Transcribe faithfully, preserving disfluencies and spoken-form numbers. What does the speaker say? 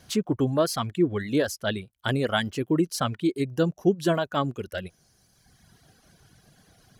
ची कुटुंबां सामकीं व्हडलीं आसतालीं आनी रांदचे कुडींत सामकीं एकदम खूब जाणां काम करतालीं.